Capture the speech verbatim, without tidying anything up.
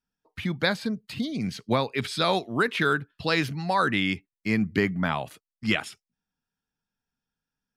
pubescent teens? Well, if so, Richard plays Marty in Big Mouth. Yes.